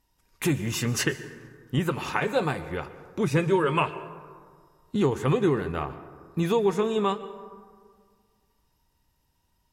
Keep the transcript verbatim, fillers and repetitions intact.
这鱼腥气，你怎么还在卖鱼啊？不嫌丢人吗？有什么丢人的？你做过生意吗？